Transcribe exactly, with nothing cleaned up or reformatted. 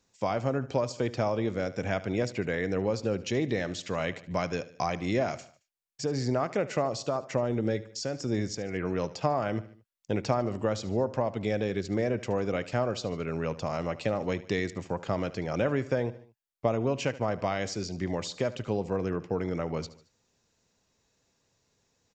five hundred plus fatality event that happened yesterday, and there was no J DAM strike by the I D F. He says he's not going to try, stop trying to make sense of the insanity in real time. In a time of aggressive war propaganda, it is mandatory that I counter some of it in real time. I cannot wait days before commenting on everything, but I will check my biases and be more skeptical of early reporting than I was